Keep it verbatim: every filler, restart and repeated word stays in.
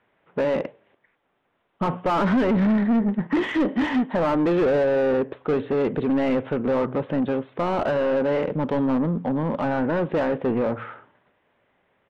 ve hasta hemen bir e, psikoloji birimine yatırılıyor Los Angeles'ta e, ve Madonna Hanım onu ara ara ziyaret ediyor.